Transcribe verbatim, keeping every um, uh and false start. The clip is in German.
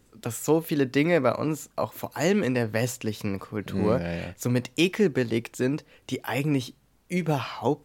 dass so viele Dinge bei uns, auch vor allem in der westlichen Kultur, ja, ja. so mit Ekel belegt sind, die eigentlich überhaupt